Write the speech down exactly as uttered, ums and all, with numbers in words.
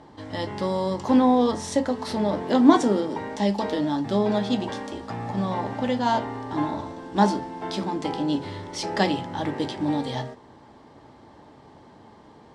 えー、とこのせっかくそのまず太鼓というのは胴の響きっていうかこのこれがあのまず基本的にしっかりあるべきものであって。